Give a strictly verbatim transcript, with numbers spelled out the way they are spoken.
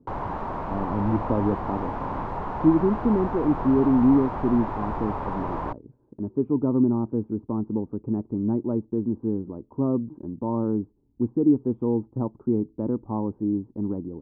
uh, and you solve your problem. He was instrumental in creating New York City's Office of Nightlife, an official government office responsible for connecting nightlife businesses like clubs and bars with city officials to help create better policies and regulations.